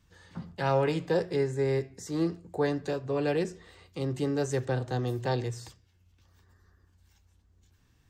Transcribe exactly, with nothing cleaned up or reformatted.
Ahorita es de cincuenta dólares en tiendas departamentales.